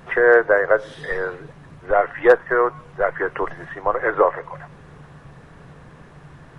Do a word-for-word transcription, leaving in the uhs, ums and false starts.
که دقیقاً ظرفیت رو ظرفیت تولید سیمان رو اضافه کنه.